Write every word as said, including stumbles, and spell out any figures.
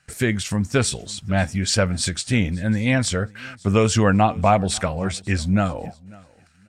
figs from thistles, Matthew seven sixteen, and the answer, for those who are not Bible scholars, is no.